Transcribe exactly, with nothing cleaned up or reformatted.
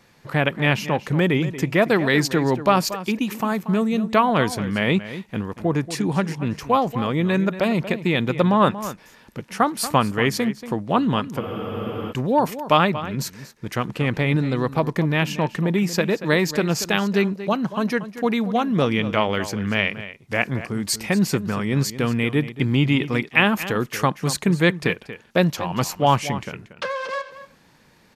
The Democratic National Committee together raised a robust eighty-five million dollars in May and reported two hundred twelve million dollars in the bank at the end of the month. But Trump's fundraising for one month dwarfed Biden's. The Trump campaign and the Republican National Committee said it raised an astounding one hundred forty-one million dollars in May. That includes tens of millions donated immediately after Trump was convicted. Ben Thomas, Washington.